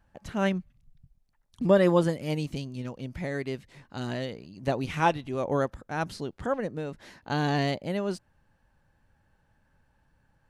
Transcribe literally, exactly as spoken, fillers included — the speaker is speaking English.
time. But it wasn't anything, you know, imperative uh, that we had to do it or a per absolute permanent move. Uh, and it was